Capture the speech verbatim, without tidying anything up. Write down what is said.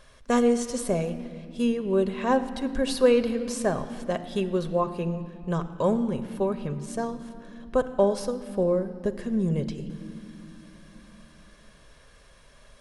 That is to say, he would have to persuade himself that he was walking not only for himself, but also for the community.